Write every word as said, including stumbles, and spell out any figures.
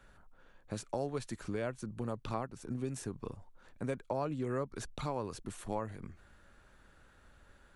has always declared that Bonaparte is invincible and that all Europe is powerless before him.